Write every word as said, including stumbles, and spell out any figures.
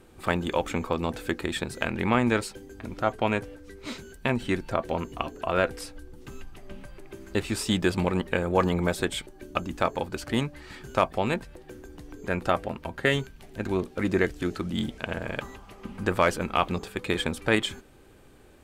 find the option called Notifications and Reminders and tap on it. And here tap on App Alerts. If you see this morning, uh, warning message at the top of the screen, tap on it, then tap on OK. It will redirect you to the uh, device and app notifications page.